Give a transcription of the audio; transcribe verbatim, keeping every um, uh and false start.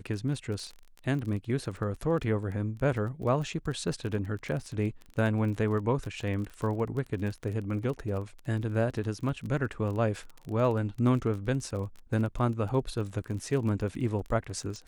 his mistress, and make use of her authority over him better while she persisted in her chastity than when they were both ashamed for what wickedness they had been guilty of, and that it is much better to a life, well and known to have been so, than upon the hopes of the concealment of evil practices.